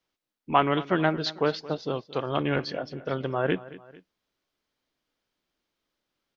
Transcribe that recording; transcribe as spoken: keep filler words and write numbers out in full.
Manuel Fernández Cuesta se doctoró en la Universidad Central de Madrid.